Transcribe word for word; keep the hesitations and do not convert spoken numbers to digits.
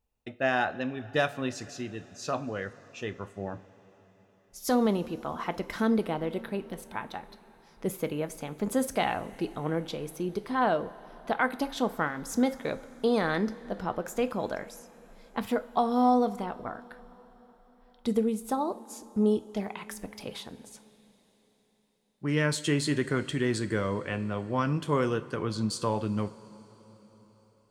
like that, then we've definitely succeeded in some way, shape, or form. So many people had to come together to create this project. The city of San Francisco, the owner J C Decaux, the architectural firm Smith Group, and the public stakeholders. After all of that work, do the results meet their expectations? We asked J C Decaux two days ago, and the one toilet that was installed in November